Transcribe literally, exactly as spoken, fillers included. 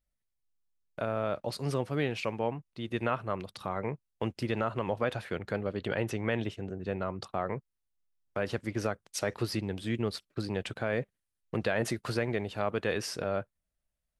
äh, aus unserem Familienstammbaum, die den Nachnamen noch tragen und die den Nachnamen auch weiterführen können, weil wir die einzigen männlichen sind, die den Namen tragen. Weil ich habe, wie gesagt, zwei Cousinen im Süden und zwei Cousinen in der Türkei. Und der einzige Cousin, den ich habe, der ist äh,